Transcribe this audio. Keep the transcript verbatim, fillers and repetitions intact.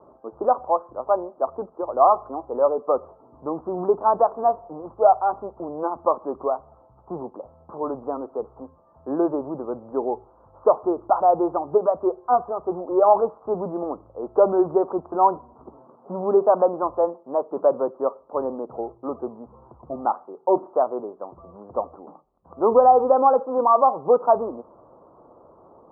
aussi leurs proches, leur famille, leur culture, leur influence et leur époque. Donc si vous voulez créer un personnage, une histoire, un film ou n'importe quoi, s'il vous plaît, pour le bien de celle-ci, levez-vous de votre bureau. Sortez, parlez à des gens, débattez, influencez-vous et enrichissez-vous du monde. Et comme le disait Fritz Lang, si vous voulez faire de la mise en scène, n'achetez pas de voiture, prenez le métro, l'autobus ou marchez, observez les gens qui vous entourent. Donc voilà, évidemment là-dessus j'aimerais avoir votre avis.